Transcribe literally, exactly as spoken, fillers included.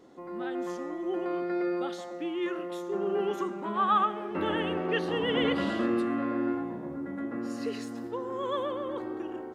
Mein Sohn, was birgst du so bang dein Gesicht? Siehst